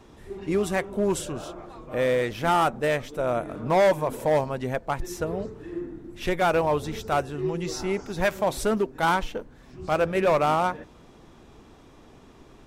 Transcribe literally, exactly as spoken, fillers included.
E os recursos é, já desta nova forma de repartição chegarão aos estados e aos municípios, reforçando o caixa para melhorar